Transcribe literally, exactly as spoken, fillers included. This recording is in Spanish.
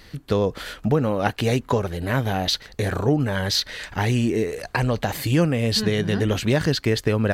Bueno, aquí hay coordenadas, eh, runas, hay eh, anotaciones de, uh-huh. de, de los viajes que este hombre